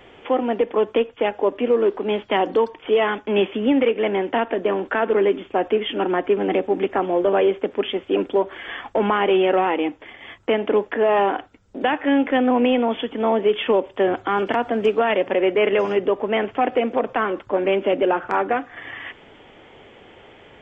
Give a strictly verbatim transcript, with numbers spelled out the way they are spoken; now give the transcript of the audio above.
formă de protecție a copilului, cum este adopția, nefiind reglementată de un cadru legislativ și normativ în Republica Moldova, este pur și simplu o mare eroare. Pentru că dacă încă în o mie nouă sute nouăzeci și opt a intrat în vigoare prevederile unui document foarte important, Convenția de la Haga,